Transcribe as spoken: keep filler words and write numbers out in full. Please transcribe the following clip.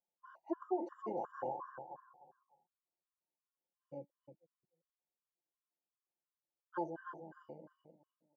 맞아요.